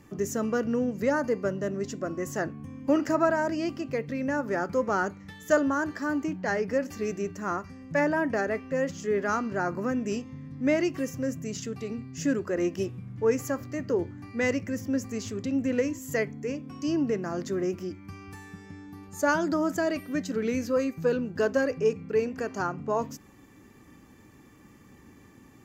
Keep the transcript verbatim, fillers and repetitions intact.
ਦਸੰਬਰ ਨੂੰ ਵਿਆਹ ਦੇ ਬੰਧਨ ਵਿੱਚ ਬੰਦੇ ਸਨ। ਹੁਣ ਖਬਰ ਆ ਰਹੀ ਹੈ ਕਿ ਕੈਟਰੀਨਾ ਵਿਆਹ ਤੋਂ ਬਾਅਦ ਸਲਮਾਨ ਖਾਨ ਦੀ ਟਾਈਗਰ ਥ੍ਰੀ ਦੀ ਥਾਂ ਪਹਿਲਾਂ ਡਾਇਰੈਕਟਰ ਸ਼੍ਰੀ ਰਾਮ ਰਾਘਵਨ ਦੀ ਮੈਰੀ ਕ੍ਰਿਸਮਸ ਦੀ ਸ਼ੂਟਿੰਗ ਸ਼ੁਰੂ ਕਰੇਗੀ। ਉਹ ਇਸ ਹਫ਼ਤੇ ਤੋਂ ਮੈਰੀ ਕ੍ਰਿਸਮਸ ਦੀ ਸ਼ੂਟਿੰਗ ਦੇ ਲਈ ਸੈੱਟ ਤੇ ਟੀਮ ਦੇ ਨਾਲ ਜੁੜੇਗੀ। ਸਾਲ ਦੋ ਹਜ਼ਾਰ ਇੱਕ ਵਿੱਚ ਰਿਲੀਜ਼ ਹੋਈ ਫਿਲਮ ਗਦਰ ਇੱਕ ਪ੍ਰੇਮ ਕਥਾ ਬਾਕਸ